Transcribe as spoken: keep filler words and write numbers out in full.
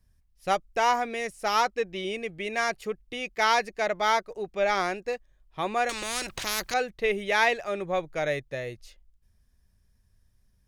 सप्ताहमे सात दिन बिना छुट्टी काज करबाक उपरान्त हमर मन थाकल ठेहियायल अनुभव करैत अछि।